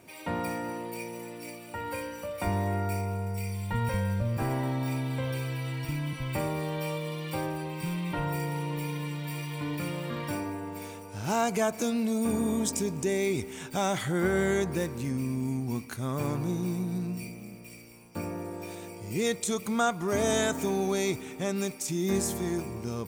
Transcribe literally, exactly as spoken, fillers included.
I got the news today. I heard that you were coming. It took my breath away and the tears filled up